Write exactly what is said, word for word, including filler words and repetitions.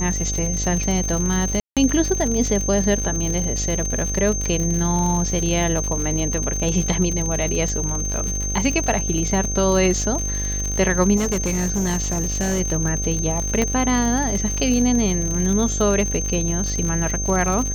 este, salsa de tomate. Incluso también se puede hacer también desde cero, pero creo que no sería lo conveniente porque ahí sí también demorarías un montón. Así que para agilizar todo eso, te recomiendo que tengas una salsa de tomate ya preparada, esas que vienen en, en unos sobres pequeños, si mal no recuerdo.